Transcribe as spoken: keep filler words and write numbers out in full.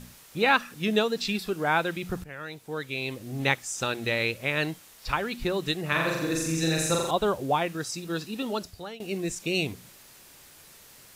Yeah, you know the Chiefs would rather be preparing for a game next Sunday, and Tyreek Hill didn't have as good a season as some other wide receivers, even once playing in this game.